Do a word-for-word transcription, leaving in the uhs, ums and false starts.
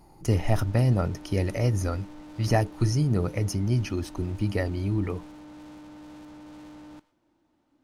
De Herbenon kiel edzon, via kuzino edziniĝus kun bigamiulo.